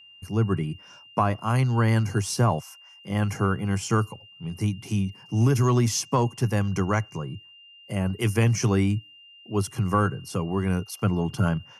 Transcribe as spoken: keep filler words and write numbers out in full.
liberty by Ayn Rand herself and her inner circle. I mean, he, he literally spoke to them directly and eventually was converted. So we're going to spend a little time